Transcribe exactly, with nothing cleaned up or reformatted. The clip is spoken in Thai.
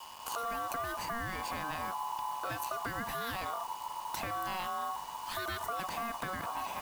ทีนี้ก็มีค่าเฉยและที่แปลว่าพี่ทำงานให้ได้คุณภาพตลอดนะคะ